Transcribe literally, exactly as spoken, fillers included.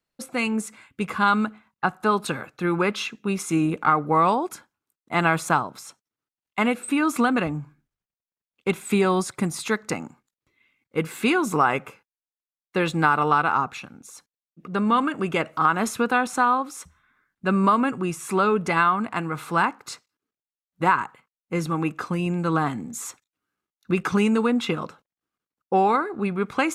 things become a filter through which we see our world and ourselves. And it feels limiting. It feels constricting. It feels like there's not a lot of options. The moment we get honest with ourselves, the moment we slow down and reflect, that is when we clean the lens. We clean the windshield, or we replace